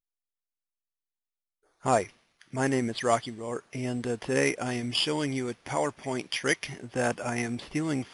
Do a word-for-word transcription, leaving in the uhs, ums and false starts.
Hi, my name is Rocky Roar, and uh, today I am showing you a PowerPoint trick that I am stealing